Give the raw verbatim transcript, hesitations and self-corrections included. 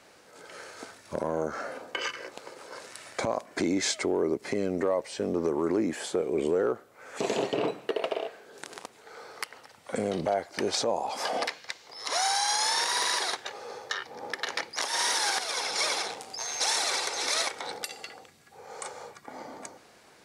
our top piece to where the pin drops into the reliefs that was there, and back this off.